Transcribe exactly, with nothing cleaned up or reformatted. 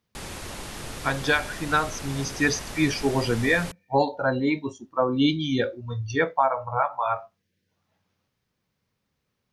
Анчах финанс министерстви шухӑшӗпе вӑл троллейбус управленийӗ умӗнче парӑмра мар.